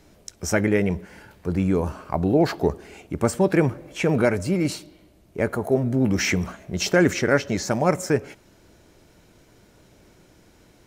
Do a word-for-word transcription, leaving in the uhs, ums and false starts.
Заглянем под ее обложку и посмотрим, чем гордились и о каком будущем мечтали вчерашние самарцы.